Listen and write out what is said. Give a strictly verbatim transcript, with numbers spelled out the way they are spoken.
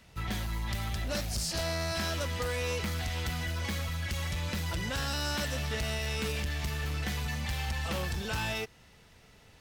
Let's celebrate another day of life.